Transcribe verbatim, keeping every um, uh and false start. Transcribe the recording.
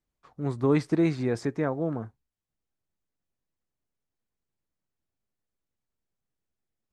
Uns dois, três dias. Você tem alguma?